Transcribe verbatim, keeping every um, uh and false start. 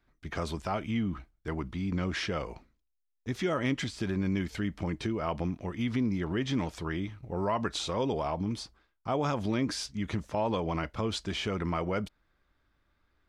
because without you, there would be no show. If you are interested in the new three point two album, or even the original three, or Robert's solo albums, I will have links you can follow when I post this show to my website.